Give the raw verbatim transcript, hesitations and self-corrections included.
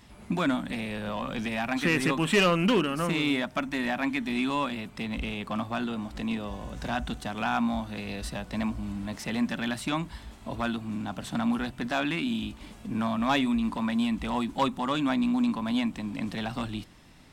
Bueno, eh, de arranque se, te digo, se pusieron duro, ¿no? Sí, aparte de arranque te digo, eh, te, eh, con Osvaldo hemos tenido tratos, charlamos, eh, o sea, tenemos una excelente relación. Osvaldo es una persona muy respetable y no, no hay un inconveniente, hoy, hoy por hoy no hay ningún inconveniente en, entre las dos listas.